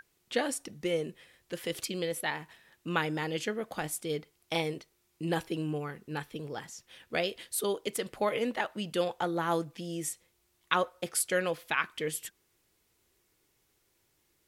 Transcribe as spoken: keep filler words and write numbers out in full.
just been the fifteen minutes that my manager requested and nothing more, nothing less, right? So it's important that we don't allow these out external factors to